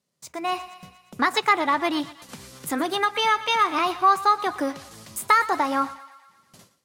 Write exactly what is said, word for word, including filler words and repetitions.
聞くね。マジカルラブリー紬のピュアピュア愛放送局スタートだよ。